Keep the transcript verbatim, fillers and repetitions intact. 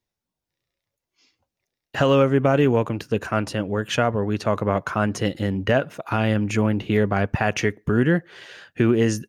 Hello, everybody. Welcome to the Content Workshop, where we talk about content in depth. I am joined here by Patrick Bruder, who is